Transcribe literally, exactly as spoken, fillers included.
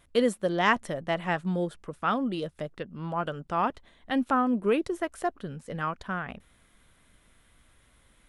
It is the latter that have most profoundly affected modern thought and found greatest acceptance in our time.